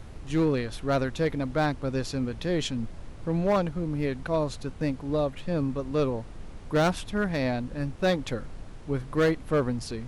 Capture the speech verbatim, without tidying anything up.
Julius, rather taken aback by this invitation, from one whom he had cause to think loved him but little, grasped her hand and thanked her with great fervency.